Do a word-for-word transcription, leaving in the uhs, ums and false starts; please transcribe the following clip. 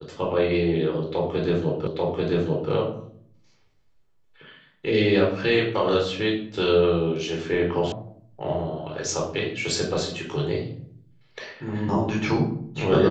travailler en tant que développeur, en tant que développeur. Et après, par la suite, euh, j'ai fait consultant en S A P. Je sais pas si tu connais. Non, du tout. Tu peux